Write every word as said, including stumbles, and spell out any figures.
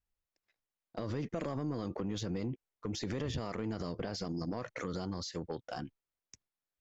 El vell parlava malenconiosament, com si vera ja la ruïna del braç amb la mort rodant al seu voltant.